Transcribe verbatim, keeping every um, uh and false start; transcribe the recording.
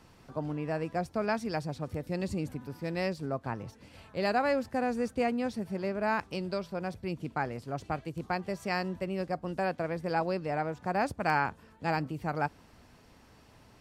la comunidad de ikastolas y las asociaciones e instituciones locales. El Araba Euskaraz de este año se celebra en dos zonas principales. Los participantes se han tenido que apuntar a través de la web de Araba Euskaraz para garantizar la